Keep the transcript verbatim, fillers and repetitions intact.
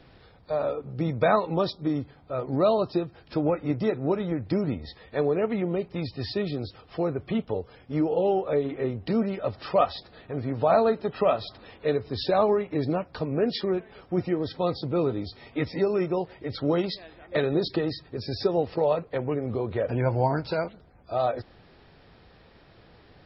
uh, be bound, must be uh, relative to what you did. What are your duties? And whenever you make these decisions for the people, you owe a, a duty of trust. And if you violate the trust, and if the salary is not commensurate with your responsibilities, it's illegal, it's waste, and in this case, it's a civil fraud, and we're going to go get it. And you have warrants out? Uh,